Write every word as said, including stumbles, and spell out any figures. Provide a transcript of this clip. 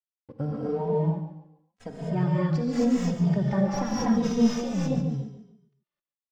呃，怎么样珍惜每一个当下的一些建议？